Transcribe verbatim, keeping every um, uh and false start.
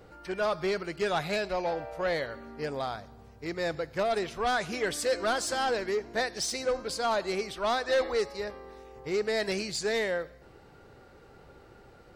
to not be able to get a handle on prayer in life. Amen. But God is right here, sitting right side of you. Pat the seat on beside you. He's right there with you. Amen. He's there.